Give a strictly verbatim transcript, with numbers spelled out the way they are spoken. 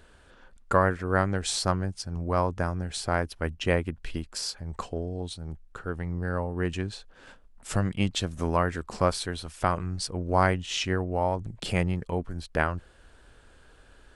guarded around their summits and well down their sides by jagged peaks and cols and curving mural ridges. From each of the larger clusters of fountains, a wide, sheer-walled canyon opens down.